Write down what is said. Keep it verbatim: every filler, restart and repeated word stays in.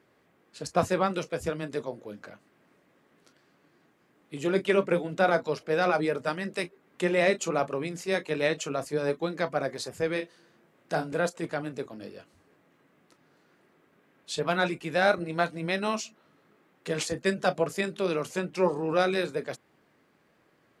Se está cebando especialmente con Cuenca. Y yo le quiero preguntar a Cospedal abiertamente qué le ha hecho la provincia, qué le ha hecho la ciudad de Cuenca para que se cebe tan drásticamente con ella. Se van a liquidar ni más ni menos que el setenta por ciento de los centros rurales de Castilla.